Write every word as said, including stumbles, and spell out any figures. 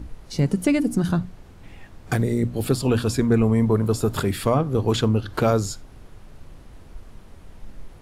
שתציג את עצמך. אני פרופסור ליחסים בינלאומיים באוניברסיטת חיפה, וראש המרכז